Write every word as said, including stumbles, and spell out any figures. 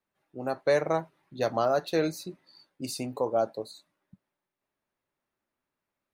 una perra llamada Chelsea y cinco gatos.